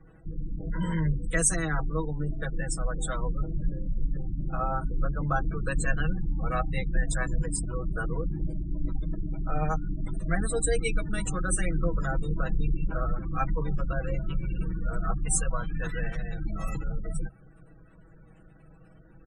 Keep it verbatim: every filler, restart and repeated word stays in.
कैसे हैं आप लोग? उम्मीद करते हैं सब अच्छा होगा। Welcome back to the channel और आप देख रहे हैं चैनल एक्सप्लोर द रोड। मैंने सोचा कि एक अपना एक छोटा सा इंट्रो बना दूं ताकि आ, आपको भी पता रहे कि आप किससे बात कर रहे हैं। और